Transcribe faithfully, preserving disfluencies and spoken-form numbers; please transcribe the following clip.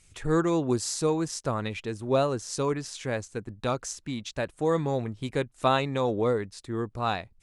Turtle was so astonished as well as so distressed at the duck's speech that for a moment he could find no words to reply.